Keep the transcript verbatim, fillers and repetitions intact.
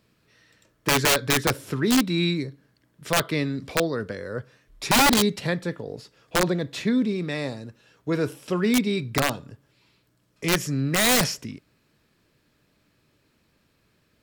There's a there's a three D fucking polar bear, two D tentacles holding a two D man with a three D gun. It's nasty.